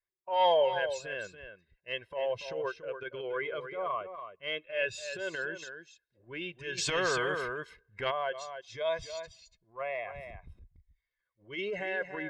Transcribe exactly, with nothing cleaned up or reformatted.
All have sinned and fall short of the glory of God. And as sinners, we deserve God's just wrath. We have